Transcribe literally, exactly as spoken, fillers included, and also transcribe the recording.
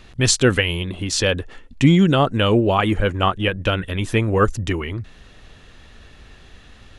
"Mister Vane," he said, "do you not know why you have not yet done anything worth doing?"